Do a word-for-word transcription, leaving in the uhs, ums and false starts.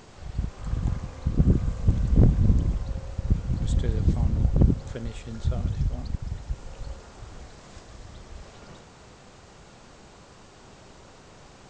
Let's do the final finish inside if you want.